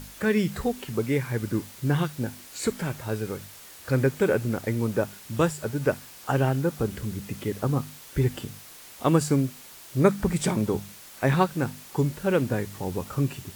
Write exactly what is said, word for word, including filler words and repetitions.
ꯀꯔꯤ ꯊꯣꯛꯈꯤꯕꯒꯦ ꯍꯥꯏꯕꯗꯨ ꯅꯍꯥꯛꯅ ꯁꯨꯛꯊꯥ ꯊꯥꯖꯔꯣꯏ꯫ ꯀꯟꯗꯛꯇꯔ ꯑꯗꯨꯅ ꯑꯩꯉꯣꯟꯗ ꯕꯁ ꯑꯗꯨꯗ ꯑꯔꯥꯟꯕ ꯄꯟꯊꯨꯡꯒꯤ ꯇꯤꯀꯦꯠ ꯑꯃ ꯄꯤꯔꯛꯈꯤ ꯑꯃꯁꯨꯡ ꯉꯛꯄꯒꯤ ꯆꯥꯡꯗꯣ ꯑꯩꯍꯥꯛꯅ ꯀꯨꯝꯊꯔꯝꯗꯥꯏ ꯐꯥꯎꯕ ꯈꯪꯈꯤꯗꯦ꯫